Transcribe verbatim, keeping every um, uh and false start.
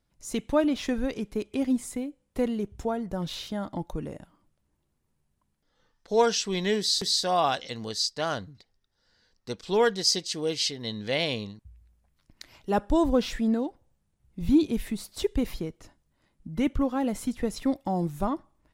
Ses poils et cheveux étaient hérissés, tels les poils d'un chien en colère. Poor Chouinous saw it and was stunned, deplored the situation in vain. La pauvre Chouineau vit et fut stupéfiée, déplora la situation en vain,